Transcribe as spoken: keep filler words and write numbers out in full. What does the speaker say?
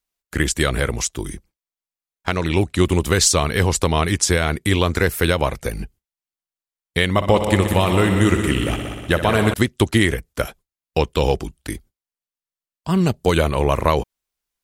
Christian hermostui. Hän oli lukkiutunut vessaan ehostamaan itseään illan treffejä varten. En mä potkinut, vaan löin nyrkillä, ja pane nyt vittu kiirettä, Otto hoputti. Anna pojan olla rauha.